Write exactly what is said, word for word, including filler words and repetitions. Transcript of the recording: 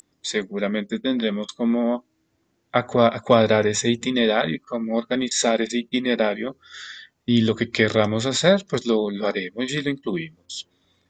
Seguramente tendremos cómo a, cua- a cuadrar ese itinerario y cómo organizar ese itinerario y lo que querramos hacer, pues lo, lo haremos y lo incluimos.